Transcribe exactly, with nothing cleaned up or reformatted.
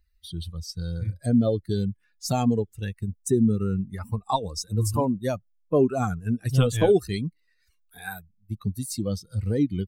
Dus was uh, ja. en melken, samen optrekken, timmeren, ja, gewoon alles. En dat is gewoon, ja, poot aan. En als je ja, naar school ja. ging, ja, die conditie was redelijk,